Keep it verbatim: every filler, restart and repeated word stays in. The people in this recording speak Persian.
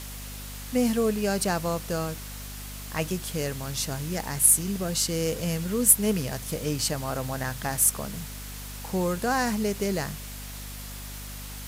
مهرولیا جواب داد: اگه کرمانشاهی اصیل باشه امروز نمیاد که عیش ما رو منغص کنه. کردا اهل دلن.